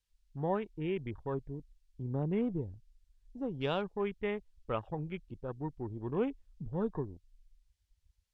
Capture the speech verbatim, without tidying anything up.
মই এই বিষয়টোত ইমানেই বেয়া যে ইয়াৰ সৈতে প্ৰাসংগিক কিতাপবোৰ পঢ়িবলৈ ভয় কৰোঁ।